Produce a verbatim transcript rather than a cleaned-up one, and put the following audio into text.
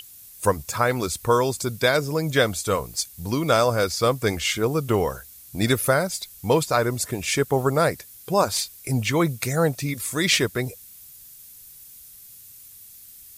From timeless pearls to dazzling gemstones, Blue Nile has something she'll adore. Need it fast? Most items can ship overnight. Plus, enjoy guaranteed free shipping